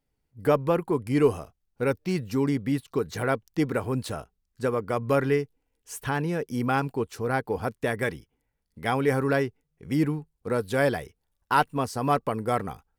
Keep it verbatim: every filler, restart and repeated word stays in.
गब्बरको गिरोह र ती जोडीबिचको झडप तीव्र हुन्छ जब गब्बरले स्थानीय इमामको छोराको हत्या गरी गाउँलेहरूलाई वीरु र जयलाई आत्मसमर्पण गर्न